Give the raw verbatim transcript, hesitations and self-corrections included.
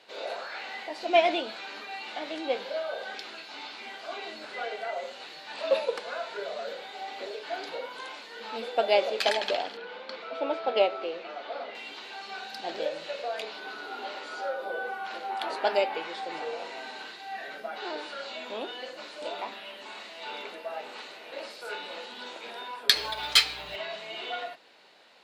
Tapos may ading. Ading din. May spaghetti pala ba? Kasi mas spaghetti. Ading. Spaghetti gusto mo. Hmm? Dika?